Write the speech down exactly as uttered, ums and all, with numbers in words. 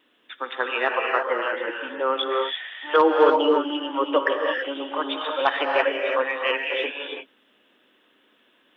responsabilidad por parte de los vecinos, no hubo ni un mínimo toquecito de un coche, toda la gente a veces con el nervioso.